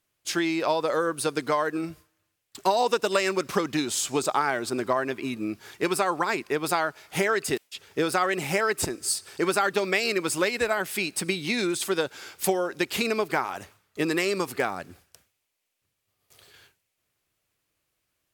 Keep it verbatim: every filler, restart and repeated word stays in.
tree, all the herbs of the garden. All that the land would produce was ours in the Garden of Eden. It was our right. It was our heritage. It was our inheritance. It was our domain. It was laid at our feet to be used for the, for the kingdom of God, in the name of God.